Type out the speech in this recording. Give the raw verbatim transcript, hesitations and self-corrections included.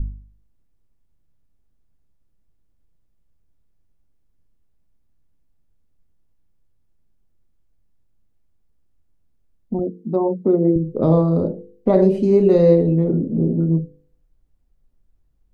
Oui, donc euh, euh, planifier le, le, le, le